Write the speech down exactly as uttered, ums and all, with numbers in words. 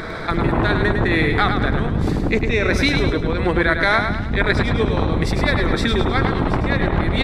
ambientalmente apta, ¿no? Este residuo que podemos ver acá es residuo domiciliario, residuo urbano domiciliario que viene